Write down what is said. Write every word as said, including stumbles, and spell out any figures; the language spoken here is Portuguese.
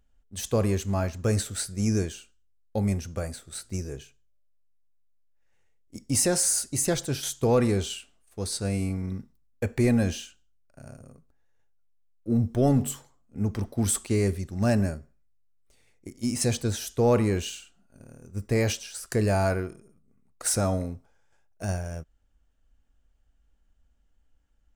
de histórias mais bem-sucedidas ou menos bem-sucedidas. E, e, se esse, e se estas histórias fossem apenas uh, um ponto no percurso que é a vida humana, e, e se estas histórias uh, de testes, se calhar, que são... Uh,